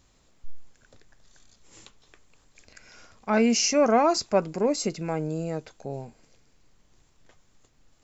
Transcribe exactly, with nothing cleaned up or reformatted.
а еще раз подбросить монетку